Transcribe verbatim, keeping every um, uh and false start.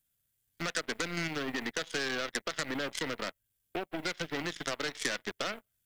να κατεβαίνουν γενικά σε αρκετά χαμηλά υψόμετρα, όπου δεν θα χιονίσει, θα βρέξει αρκετά.